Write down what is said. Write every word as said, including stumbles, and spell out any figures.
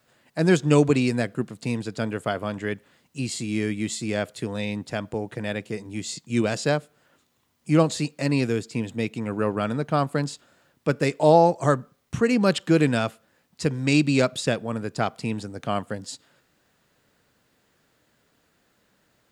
And there's nobody in that group of teams that's under five hundred. E C U, U C F, Tulane, Temple, Connecticut, and U S F. You don't see any of those teams making a real run in the conference, but they all are pretty much good enough to maybe upset one of the top teams in the conference.